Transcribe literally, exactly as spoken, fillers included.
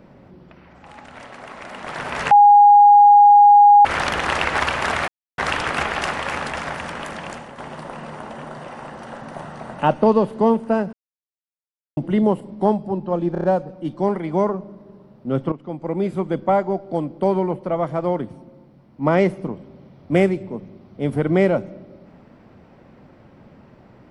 A todos consta, cumplimos con puntualidad y con rigor nuestros compromisos de pago con todos los trabajadores, maestros, médicos, enfermeras,